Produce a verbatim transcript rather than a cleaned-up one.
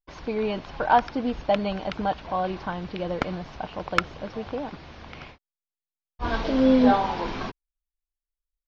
experience for us to be spending as much quality time together in this special place as we can. Mm.